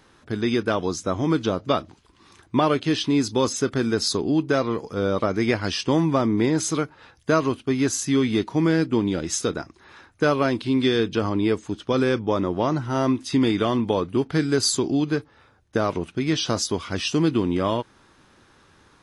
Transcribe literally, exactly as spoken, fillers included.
پله دوازدهم جدول بود. مراکش نیز با سه پله صعود در رده هشتم و مصر در رتبه سی و یکم دنیا ایستادند. در رنکینگ جهانی فوتبال بانوان هم تیم ایران با دو پله صعود در رتبه شصت و هشتم دنیا